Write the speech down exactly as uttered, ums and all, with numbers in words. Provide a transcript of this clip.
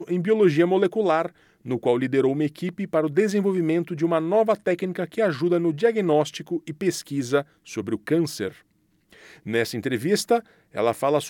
em biologia molecular, no qual liderou uma equipe para o desenvolvimento de uma nova técnica que ajuda no diagnóstico e pesquisa sobre o câncer. Nessa entrevista, ela fala